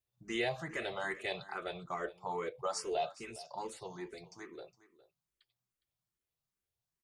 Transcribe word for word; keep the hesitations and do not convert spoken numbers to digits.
The African-American avant-garde poet Russell Atkins also lived in Cleveland.